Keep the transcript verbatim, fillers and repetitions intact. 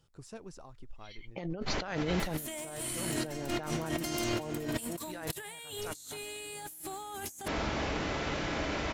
Cosette was occupied in er nutzte eine Internetseite, um seiner damaligen Freundin Ruby ein